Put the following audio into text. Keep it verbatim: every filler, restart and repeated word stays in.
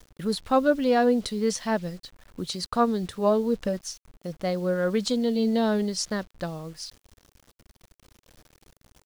It was probably owing to this habit, which is common to all Whippets, that they were originally known as snap dogs.